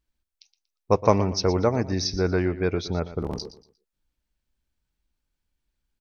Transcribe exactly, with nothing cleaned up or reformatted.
D aṭṭan n tawla i d-yeslalay uvirus n rflunza.